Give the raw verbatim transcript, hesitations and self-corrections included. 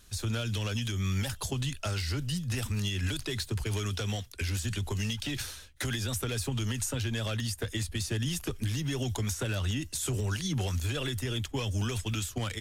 National dans la nuit de mercredi à jeudi dernier. Le texte prévoit notamment, je cite le communiqué, que les installations de médecins généralistes et spécialistes, libéraux comme salariés, seront libres vers les territoires où l'offre de soins est